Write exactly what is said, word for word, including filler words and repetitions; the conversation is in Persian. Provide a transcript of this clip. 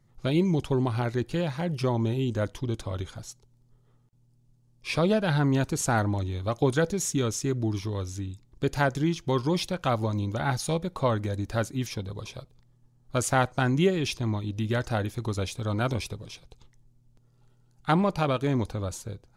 و این موتور محرکه هر جامعه‌ای در طول تاریخ است. شاید اهمیت سرمایه و قدرت سیاسی بورژوازی به تدریج با رشد قوانین و احزاب کارگری تضعیف شده باشد و سطح‌بندی اجتماعی دیگر تعریف گذشته را نداشته باشد. اما طبقه متوسط